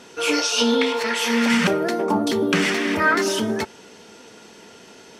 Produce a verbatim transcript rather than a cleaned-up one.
仔细发现不公平的心。